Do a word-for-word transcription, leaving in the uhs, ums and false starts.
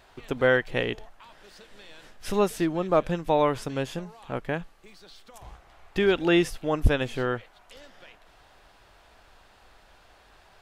with the barricade. So let's see, win by pinfall or submission. Okay. Do at least one finisher.